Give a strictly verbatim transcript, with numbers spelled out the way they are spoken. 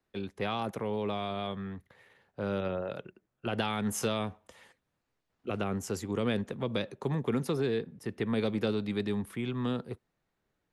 il teatro, la, mh, eh, la danza. La danza sicuramente. Vabbè, comunque non so se, se ti è mai capitato di vedere un film